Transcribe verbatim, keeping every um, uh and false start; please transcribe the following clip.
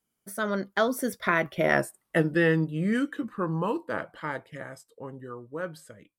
someone else's podcast. And then you could promote that podcast on your website.